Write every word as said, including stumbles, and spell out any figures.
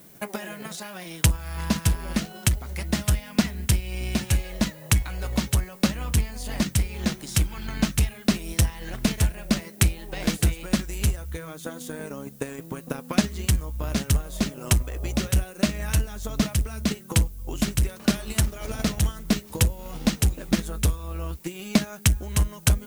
Pero no sabe igual, ¿pa' qué te voy a mentir? Ando con pueblo pero pienso en ti. Lo que hicimos no lo quiero olvidar, lo quiero repetir, baby. Estás perdida, ¿qué vas a hacer hoy? Te vi puesta para el gino, para el vacilón. Baby, tú eras real, las otras plástico. Pusiste hasta liendra, habla romántico. Le pienso todos los días, uno no cambia.